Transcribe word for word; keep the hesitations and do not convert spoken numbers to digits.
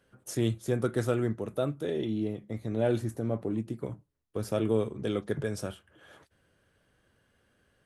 Sí, siento que es algo importante y en en general el sistema político, pues algo de lo que pensar.